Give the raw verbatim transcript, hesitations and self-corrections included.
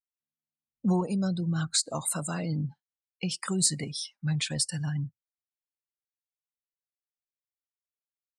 Wo immer du magst auch verweilen, ich grüße dich, mein Schwesterlein.